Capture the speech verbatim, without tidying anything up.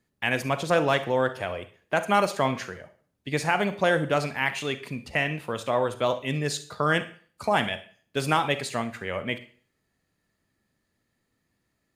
And as much as I like Laura Kelly, that's not a strong trio. Because having a player who doesn't actually contend for a Star Wars belt in this current climate does not make a strong trio. It makes